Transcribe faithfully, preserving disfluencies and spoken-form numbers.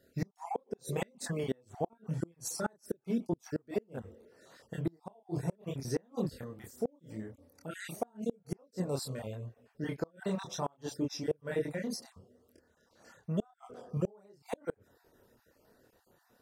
You brought this man to me as one who incites the people to rebellion. And behold, having examined him before you, I have found no guilt in this man regarding the charges which you have made against him. No, nor has Herod.